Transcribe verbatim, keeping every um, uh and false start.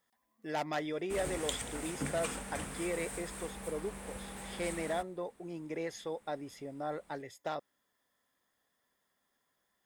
La mayoría de los turistas adquiere estos productos, generando un ingreso adicional al estado.